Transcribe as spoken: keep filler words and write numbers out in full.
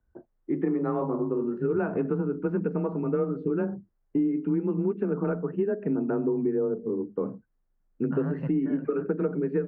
y terminamos mandándolos del celular. Entonces después empezamos a mandarlos del celular y tuvimos mucha mejor acogida que mandando un video de productor. Entonces, ah, sí, y con respecto a lo que me decías